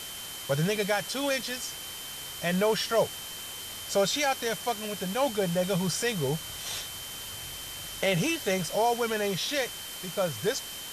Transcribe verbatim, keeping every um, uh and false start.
But the nigga got two inches and no stroke. So she out there fucking with the no good nigga who's single. And he thinks all women ain't shit because this